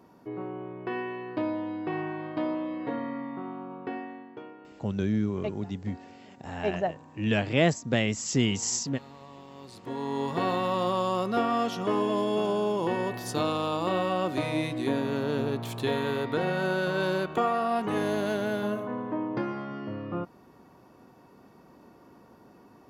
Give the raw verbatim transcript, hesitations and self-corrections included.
qu'on a eu au, au début. Euh, exact. Le reste, ben c'est...